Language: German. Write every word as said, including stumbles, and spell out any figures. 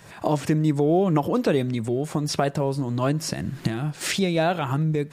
auf dem Niveau, noch unter dem Niveau von zweitausendneunzehn. Ja. Vier Jahre haben wir